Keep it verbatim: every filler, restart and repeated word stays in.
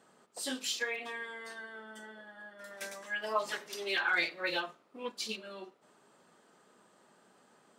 Soup strainer. Where the hell is everything? Alright, here we go. Oh, Temu.